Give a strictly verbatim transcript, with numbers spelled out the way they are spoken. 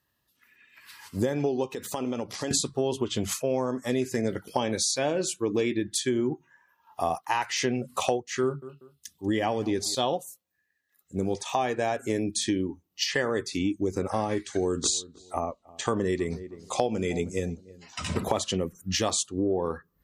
Then we'll look at fundamental principles which inform anything that Aquinas says related to uh, action, culture, reality itself. And then we'll tie that into charity with an eye towards uh, terminating, culminating in the question of just war